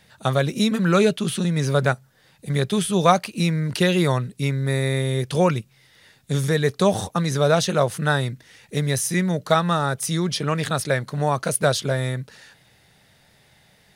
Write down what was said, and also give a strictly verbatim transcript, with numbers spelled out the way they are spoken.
אבל אם הם לא יטוסו עם מזוודה, הם יטוסו רק עם קריון, עם uh, טרולי, ולתוך המזוודה של האופניים, הם ישימו כמה ציוד שלא נכנס להם, כמו הקסדה שלהם,